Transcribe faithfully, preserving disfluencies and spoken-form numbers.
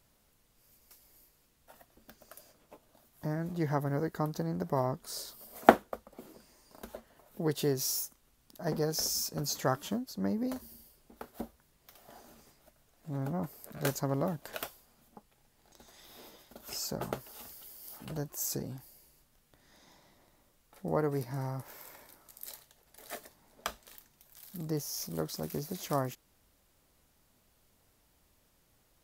And you have another content in the box, which is, I guess, instructions, maybe? I don't know. Let's have a look. So, let's see. What do we have? This looks like it's the charge.